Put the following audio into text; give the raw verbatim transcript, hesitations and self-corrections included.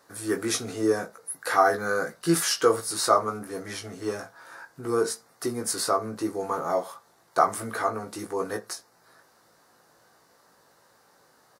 Wir mischen hier keine Giftstoffe zusammen, wir mischen hier nur Dinge zusammen, die wo man auch dampfen kann und die wo nicht